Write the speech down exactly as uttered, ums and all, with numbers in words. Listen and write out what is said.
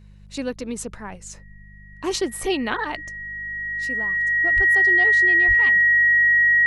She looked at me surprised. I should say not. She laughed. What put such a notion in your head?